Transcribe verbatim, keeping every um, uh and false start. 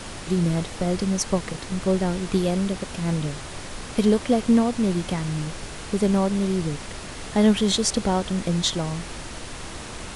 Rena had felt in his pocket and pulled out the end of a candle. It looked like an ordinary candle, with an ordinary wick, and it was just about an inch long.